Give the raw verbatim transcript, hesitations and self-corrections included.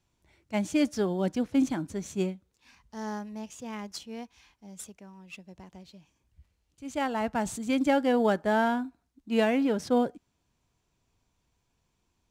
感谢主，我就分享这些。呃 ，Merci à Dieu, c'est quand je vais partager。接下来把时间交给我的女儿，有说。